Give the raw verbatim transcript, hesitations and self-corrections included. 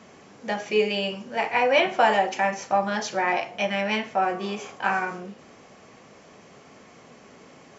the feeling like I went for the Transformers ride and I went for this um